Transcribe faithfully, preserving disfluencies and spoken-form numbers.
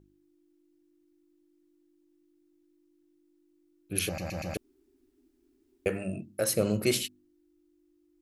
Já, é, assim, eu nunca estive